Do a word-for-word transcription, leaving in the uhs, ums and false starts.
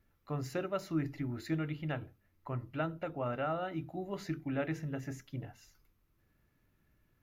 Conserva su distribución original, con planta cuadrada y cubos circulares en las esquinas.